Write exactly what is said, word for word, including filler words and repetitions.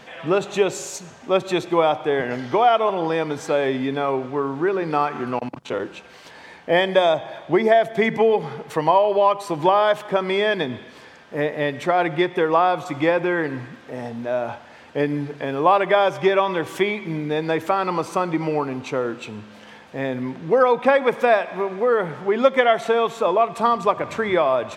Let's just, let's just go out there and go out on a limb and say, you know, we're really not your normal church. And uh, we have people from all walks of life come in and and, and try to get their lives together. And and, uh, and and a lot of guys get on their feet and then they find them a Sunday morning church. And and we're okay with that. We're, we look at ourselves a lot of times like a triage.